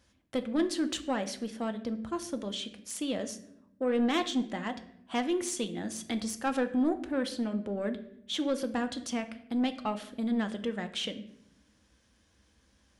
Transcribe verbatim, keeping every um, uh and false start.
that once or twice we thought it impossible she could see us, or imagined that, having seen us and discovered no person on board, she was about to tack and make off in another direction.